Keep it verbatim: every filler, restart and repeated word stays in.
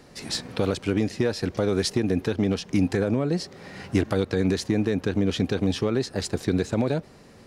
En todas las provincias el paro desciende en términos interanuales y el paro también desciende en términos intermensuales, a excepción de Zamora.